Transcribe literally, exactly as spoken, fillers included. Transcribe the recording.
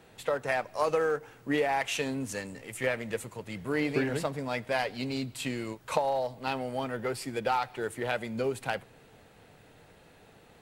start to have other reactions, and if you're having difficulty breathing, breathing or something like that, you need to call nine one one or go see the doctor if you're having those type of